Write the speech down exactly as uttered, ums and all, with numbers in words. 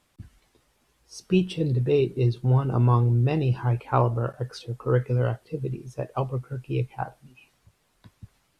Speech and debate is one among many high-caliber extracurricular activities at Albuquerque Academy.